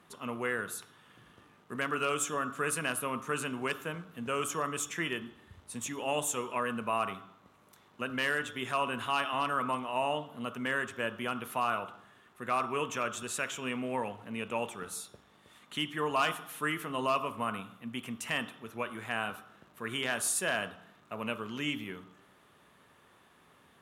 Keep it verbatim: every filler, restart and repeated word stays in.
unawares. Remember those who are in prison as though imprisoned with them, and those who are mistreated, since you also are in the body. Let marriage be held in high honor among all, and let the marriage bed be undefiled, for God will judge the sexually immoral and the adulterous. Keep your life free from the love of money, and be content with what you have, for he has said, I will never leave you